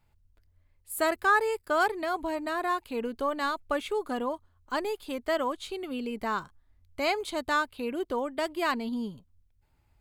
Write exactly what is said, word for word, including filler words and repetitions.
સરકારે કર ન ભરનારા ખેડૂતોના પશુઘરો અને ખેતરો છીનવી લીધા, તેમ છતાં ખેડૂતો ડગ્યા નહીં.